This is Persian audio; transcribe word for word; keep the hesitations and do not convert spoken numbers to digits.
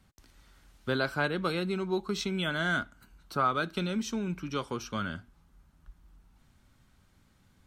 بالاخره باید اینو بکشیم یا نه؟ تا ابد که نمیشه اون تو جا خوش کنه.